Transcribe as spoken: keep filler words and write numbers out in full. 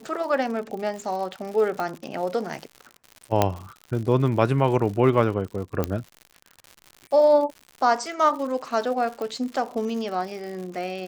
프로그램을 보면서 정보를 많이 얻어놔야겠다. 어, 너는 마지막으로 뭘 가져갈 거야, 그러면? 어, 마지막으로 가져갈 거 진짜 고민이 많이 되는데,